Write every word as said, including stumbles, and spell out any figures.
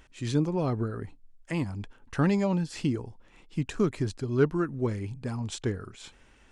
She's in the library. And, turning on his heel, he took his deliberate way downstairs.